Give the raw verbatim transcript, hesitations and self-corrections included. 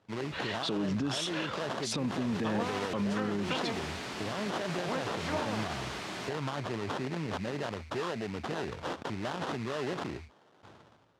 So is this something that emerged? Your modular seating is made out of durable materials to last and grow with you.